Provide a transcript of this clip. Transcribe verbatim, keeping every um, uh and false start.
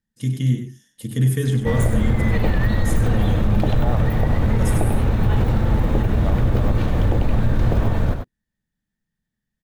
O que que, que que ele fez de bosta aí que você tá ligado? Não, ele falou que Tá- ele, ele, ele tava, tava mexendo com a internet, tava